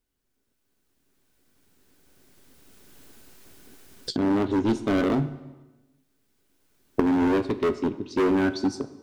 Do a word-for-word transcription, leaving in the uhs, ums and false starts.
Es un narcisista, ¿verdad? Como me dice que sí, sí es narciso.